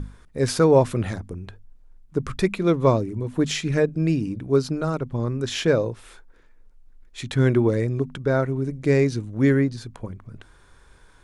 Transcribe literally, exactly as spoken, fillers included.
As so often happened, the particular volume of which she had need was not upon the shelf. She turned away and looked about her with a gaze of weary disappointment.